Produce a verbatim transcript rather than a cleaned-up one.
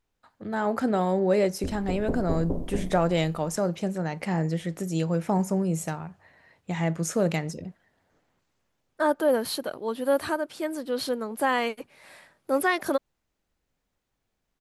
那我可能我也去看看，因为可能就是找点搞笑的片子来看，就是自己也会放松一下，也还不错的感觉。啊，对的，是的，我觉得他的片子就是能在能在可能。